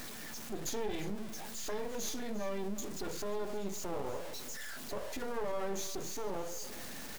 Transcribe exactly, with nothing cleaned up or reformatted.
The team, famously named the Furby Four, popularised the fourth